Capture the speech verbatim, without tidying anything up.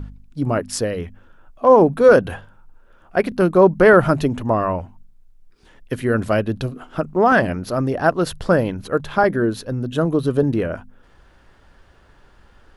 You might say, "Oh, good. I get to go bear hunting tomorrow." If you're invited to hunt lions on the Atlas Plains or tigers in the jungles of India.